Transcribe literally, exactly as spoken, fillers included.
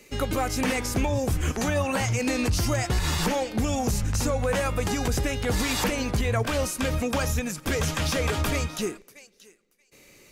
Think about your next move, real Latin in the trap, won't lose. So whatever you was thinking, rethink it. I Will Smith and Wesson this bitch, Jada Pinkett.